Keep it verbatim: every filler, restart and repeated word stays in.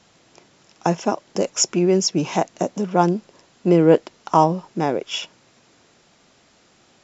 I felt the experience we had at the run mirrored our marriage